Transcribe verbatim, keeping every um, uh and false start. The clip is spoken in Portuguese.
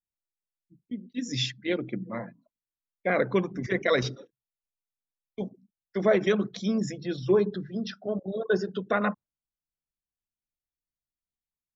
Que desespero que bate. Cara, quando tu vê aquelas tu tu vai vendo quinze, dezoito, vinte comandas e tu tá na